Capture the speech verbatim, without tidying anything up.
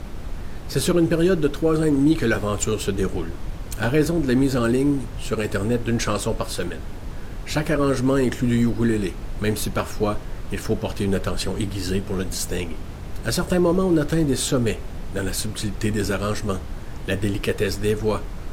C'est sur une période de trois ans et demi que l'aventure se déroule, à raison de la mise en ligne sur Internet d'une chanson par semaine. Chaque arrangement inclut du ukulélé, même si parfois il faut porter une attention aiguisée pour le distinguer. À certains moments, on atteint des sommets dans la subtilité des arrangements, la délicatesse des voix,